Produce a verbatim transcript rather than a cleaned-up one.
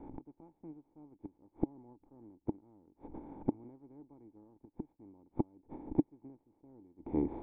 But the thousands of savages are far more permanent than ours, and whenever their bodies are artificially modified, this is necessarily the case.